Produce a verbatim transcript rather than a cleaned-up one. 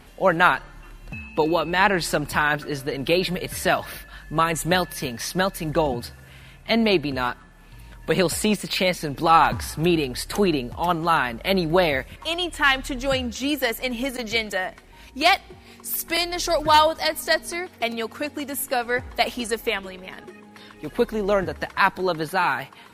or not. But what matters sometimes is the engagement itself. Minds melting, smelting gold. And maybe not. But he'll seize the chance in blogs, meetings, tweeting, online, anywhere. Anytime to join Jesus in his agenda. Yet, spend a short while with Ed Stetzer and you'll quickly discover that he's a family man. You'll quickly learn that the apple of his eye,